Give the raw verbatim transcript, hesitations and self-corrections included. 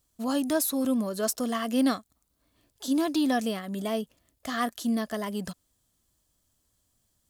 वैध सोरुम हो जस्तो लागेन। किन डिलरले हामीलाई कार किन्नका लागि ध